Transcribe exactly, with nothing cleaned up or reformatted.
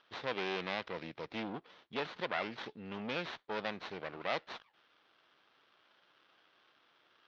S B N acreditatiu i els treballs només poden ser valorats